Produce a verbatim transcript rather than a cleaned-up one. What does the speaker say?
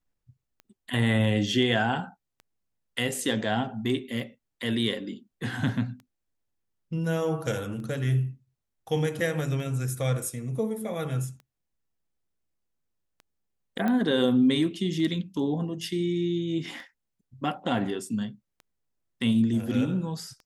É G A S H B E L L. Não, cara, nunca li. Como é que é mais ou menos a história, assim? Nunca ouvi falar mesmo. Cara, meio que gira em torno de batalhas, né? Tem Aham. livrinhos.